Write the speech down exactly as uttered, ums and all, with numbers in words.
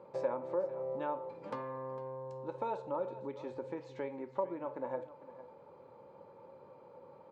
sound for it. Now, the first note, which is the fifth string, you're probably not going to have